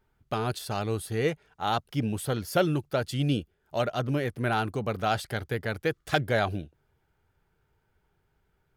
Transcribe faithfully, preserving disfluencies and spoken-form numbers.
پانچ سالوں سے آپ کی مسلسل نکتہ چینی اور عدم اطمینان کو برداشت کرتے کرتے تھک گیا ہوں۔